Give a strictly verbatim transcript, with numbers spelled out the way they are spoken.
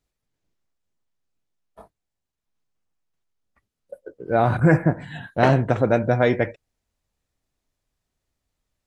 لا. لا انت ده انت فايتك.